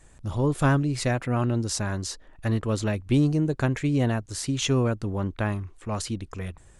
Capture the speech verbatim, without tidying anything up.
The whole family sat around on the sands, and it was like being in the country and at the seashore at the one time, Flossie declared.